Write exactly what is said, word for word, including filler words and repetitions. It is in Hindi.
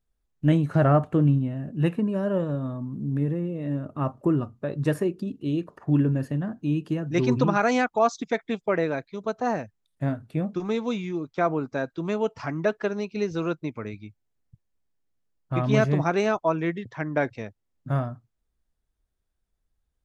नहीं, खराब तो नहीं है, लेकिन यार अ, मेरे अ, आपको लगता है जैसे कि एक फूल में से ना एक या दो लेकिन ही। तुम्हारा यहाँ कॉस्ट इफेक्टिव पड़ेगा, क्यों पता है? हाँ, क्यों? तुम्हें वो यू, क्या बोलता है, तुम्हें वो ठंडक करने के लिए जरूरत नहीं पड़ेगी, हाँ, क्योंकि यहाँ मुझे। तुम्हारे यहाँ ऑलरेडी ठंडक है। हाँ,